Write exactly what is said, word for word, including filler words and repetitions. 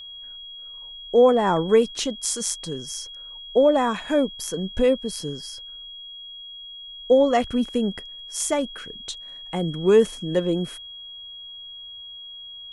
all our wretched sisters, all our hopes and purposes, all that we think sacred and worth living for.